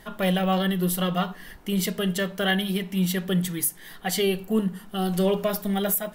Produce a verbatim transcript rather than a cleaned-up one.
पहिला भाग आणि दुसरा भाग तीनशे पंच्याहत्तर आणि हे तीनशे पंचवीस असे एकूण जवळपास तुम्हाला सात